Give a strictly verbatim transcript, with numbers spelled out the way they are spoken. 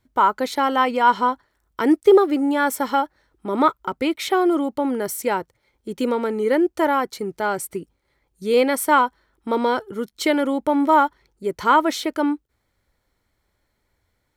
पाकशालायाः अन्तिमविन्यासः मम अपेक्षानुरूपं न स्यात् इति मम निरन्तरा चिन्ता अस्ति, येन सा मम रुच्यनुरूपं वा यथावश्यकं